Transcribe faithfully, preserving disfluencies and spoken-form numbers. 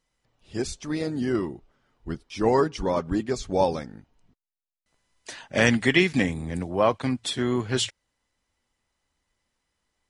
History and You with George Rodriguez Walling. And good evening, and welcome to History